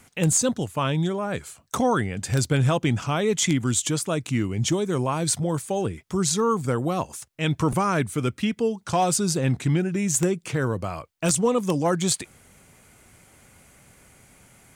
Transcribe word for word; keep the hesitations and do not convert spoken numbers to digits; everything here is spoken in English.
and simplifying your life. Corient has been helping high achievers just like you enjoy their lives more fully, preserve their wealth, and provide for the people, causes, and communities they care about. As one of the largest